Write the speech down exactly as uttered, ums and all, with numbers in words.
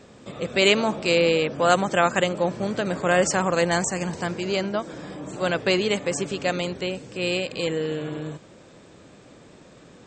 Esperemos que podamos trabajar en conjunto y mejorar esas ordenanzas que nos están pidiendo. Y bueno, pedir específicamente que el